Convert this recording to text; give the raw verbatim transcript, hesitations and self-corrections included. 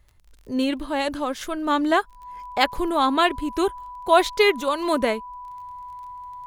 নির্ভয়া ধর্ষণ মামলা এখনও আমার ভিতর কষ্টের জন্ম দেয়।